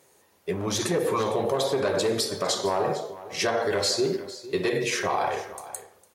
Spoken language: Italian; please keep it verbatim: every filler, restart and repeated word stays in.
Le musiche furono composte da James Di Pasquale, Jacques Grassi e David Shire.